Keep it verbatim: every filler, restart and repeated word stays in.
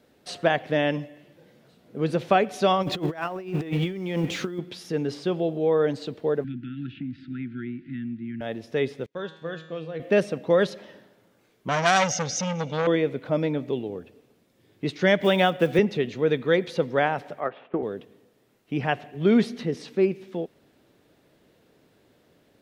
back then. It was a fight song to rally the Union troops in the Civil War in support of abolishing slavery in the United States. The first verse goes like this, of course. My eyes have seen the glory of the coming of the Lord. He's trampling out the vintage where the grapes of wrath are stored. He hath loosed his faithful